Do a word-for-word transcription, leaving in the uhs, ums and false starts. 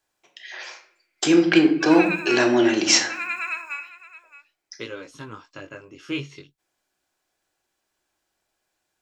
¿Quién pintó la Mona Lisa? Pero esa no está tan difícil.